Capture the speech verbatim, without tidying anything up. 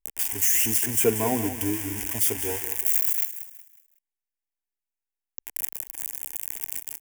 Donc j'utilise qu'une seule main au lieu de deux, un seul doigt.